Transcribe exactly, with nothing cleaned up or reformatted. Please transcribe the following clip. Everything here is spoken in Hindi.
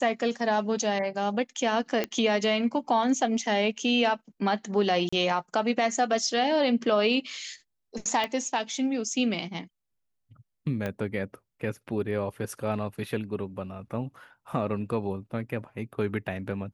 साइकिल खराब हो जाएगा। बट क्या कर, किया जाए, इनको कौन समझाए कि आप मत बुलाइए, आपका भी पैसा बच रहा है और एम्प्लॉय सेटिस्फैक्शन भी उसी में है। मैं तो कहता हूँ कैसे पूरे ऑफिस का अनऑफिशियल ग्रुप बनाता हूँ और उनको बोलता हूँ कि भाई कोई भी टाइम पे मत